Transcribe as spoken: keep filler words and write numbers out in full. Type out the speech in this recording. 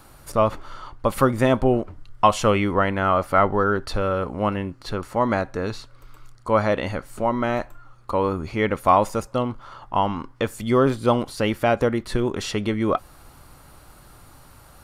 stuff. But for example, I'll show you right now. If I were to wanting to format this, go ahead and hit format, go here to file system. Um, if yours don't say FAT thirty-two, it should give you